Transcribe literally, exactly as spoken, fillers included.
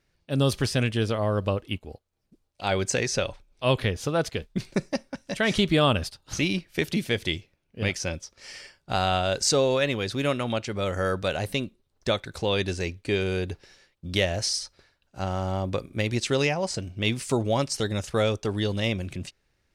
And those percentages are about equal. I would say so. Okay, so that's good. Try and keep you honest. See, fifty-fifty. Yeah. Makes sense. Uh, so anyways, we don't know much about her, but I think Doctor Cloyd is a good guess. Uh, but maybe it's really Allison. Maybe for once they're going to throw out the real name and confuse.